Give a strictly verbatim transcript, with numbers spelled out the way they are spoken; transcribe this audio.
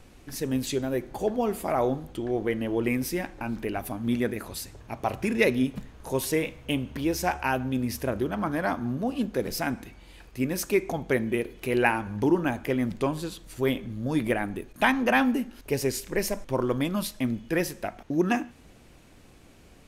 se menciona de cómo el faraón tuvo benevolencia ante la familia de José. A partir de allí, José empieza a administrar de una manera muy interesante. Tienes que comprender que la hambruna en aquel entonces fue muy grande, tan grande que se expresa por lo menos en tres etapas. Una,